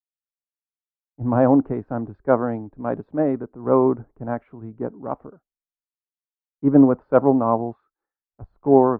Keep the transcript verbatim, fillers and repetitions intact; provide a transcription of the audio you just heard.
In my own case, I'm discovering to my dismay that the road can actually get rougher. Even with several novels, a score of